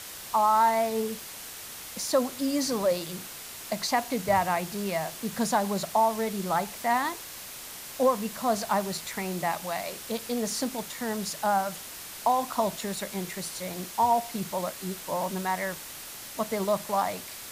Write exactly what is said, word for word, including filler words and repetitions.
I so easily accepted that idea because I was already like that, or because I was trained that way, in the simple terms of all cultures are interesting, all people are equal, no matter what they look like.